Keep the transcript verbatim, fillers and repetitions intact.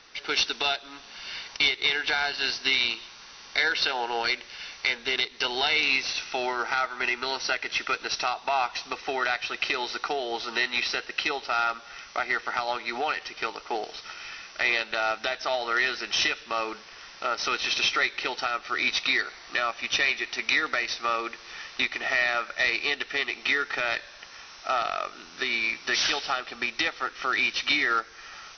Push the button, it energizes the air solenoid, and then it delays for however many milliseconds you put in this top box before it actually kills the coils, and then you set the kill time right here for how long you want it to kill the coils. And uh, that's all there is in shift mode, uh, so it's just a straight kill time for each gear. Now if you change it to gear-based mode, you can have a independent gear cut. Uh, the, the kill time can be different for each gear,